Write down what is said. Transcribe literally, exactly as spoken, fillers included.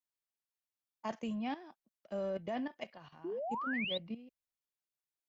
Artinya, eee, dana P K H itu menjadi